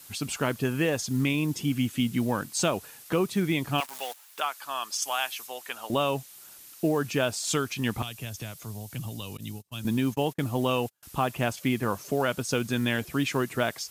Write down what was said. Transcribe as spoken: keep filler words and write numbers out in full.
or subscribe to this main T V feed you weren't. So go to theincomparable.com slash Vulcan Hello, or just search in your podcast app for Vulcan Hello, and you will find the new Vulcan Hello podcast feed. There are four episodes in there, three short tracks,